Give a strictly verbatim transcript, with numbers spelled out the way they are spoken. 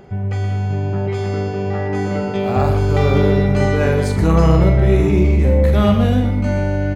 I heard there's gonna be a coming